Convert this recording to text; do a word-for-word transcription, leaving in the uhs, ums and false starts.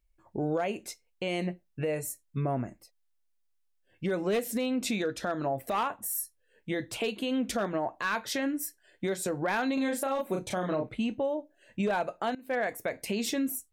right in this moment. You're listening to your terminal thoughts. You're taking terminal actions. You're surrounding yourself with terminal people. You have unfair expectations.